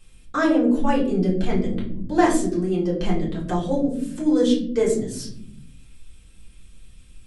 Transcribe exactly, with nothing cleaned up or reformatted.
I am quite independent, blessedly independent of the whole foolish business.